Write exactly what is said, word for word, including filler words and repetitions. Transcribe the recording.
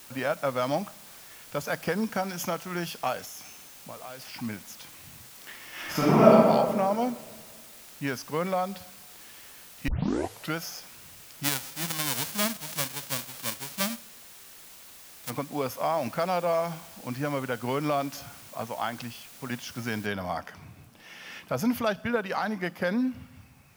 die Erderwärmung. Das erkennen kann, ist natürlich Eis, weil Eis schmilzt. Das ist eine wunderbare Aufnahme. Hier ist Grönland, hier ist Tschüss, hier ist jede Menge Russland, Russland, Russland, Russland, Russland. Dann kommt U S A und Kanada und hier haben wir wieder Grönland, also eigentlich politisch gesehen Dänemark. Das sind vielleicht Bilder, die einige kennen.